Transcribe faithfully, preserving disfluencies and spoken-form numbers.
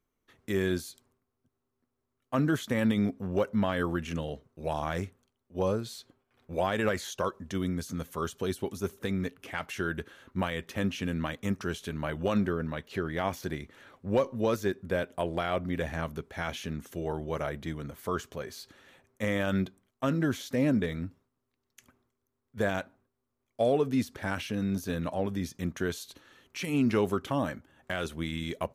is understanding what my original why was. Why did I start doing this in the first place? What was the thing that captured my attention and my interest and my wonder and my curiosity? What was it that allowed me to have the passion for what I do in the first place? And understanding that all of these passions and all of these interests change over time as we